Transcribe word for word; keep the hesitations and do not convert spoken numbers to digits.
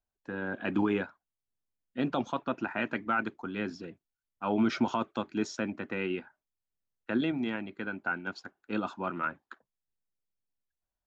آه، ادويه. انت مخطط لحياتك بعد الكليه ازاي؟ او مش مخطط لسه انت تايه؟ كلمني يعني كده انت عن نفسك، ايه الاخبار معاك؟